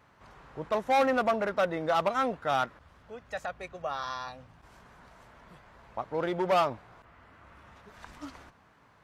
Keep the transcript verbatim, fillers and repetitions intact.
Ku teleponin abang dari tadi, nggak abang angkat. Ku cas H P ku bang. empat puluh ribu bang.